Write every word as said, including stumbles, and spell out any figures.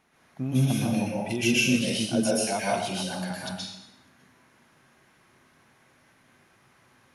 von europäischen Mächten als erblich anerkannt.